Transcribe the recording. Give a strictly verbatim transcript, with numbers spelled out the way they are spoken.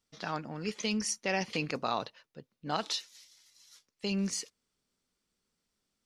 down only things that I think about, but not things